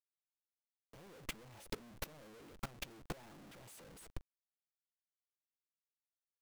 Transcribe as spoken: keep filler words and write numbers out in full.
They were dressed in dull, ugly brown dresses.